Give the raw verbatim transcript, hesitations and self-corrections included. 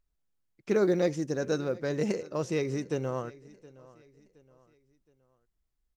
Creo que no existe la estatua de Pelé, o si existe, no.